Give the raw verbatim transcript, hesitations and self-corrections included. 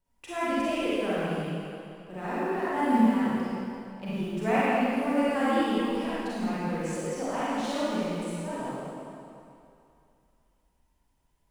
tried to take it from me, but I would not let him have it, and he dragged me before the Kadi, who kept my bracelet till I could show him his fellow.